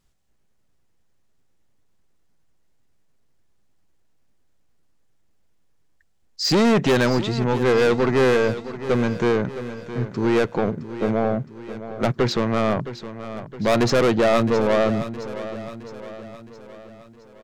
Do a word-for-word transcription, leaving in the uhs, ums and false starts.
Sí, tiene muchísimo que ver porque justamente estudia con cómo las personas van desarrollando, van